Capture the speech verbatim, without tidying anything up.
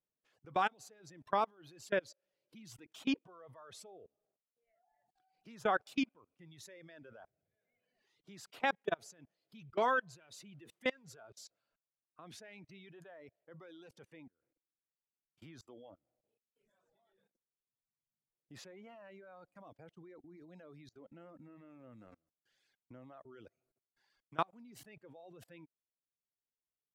The Bible says in Proverbs, it says, He's the keeper of our soul. He's our keeper. Can you say amen to that? He's kept us and He guards us. He defends us. I'm saying to you today, everybody lift a finger. He's the one. You say, yeah, you, uh, come on, Pastor, we, we, we know He's the one. No, no, no, no, no. No, not really. Not when you think of all the things